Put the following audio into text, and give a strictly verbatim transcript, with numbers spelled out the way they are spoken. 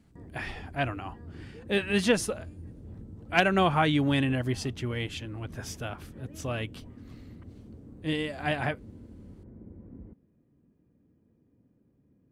I don't know. It, it's just, I don't know how you win in every situation with this stuff. It's like, I, I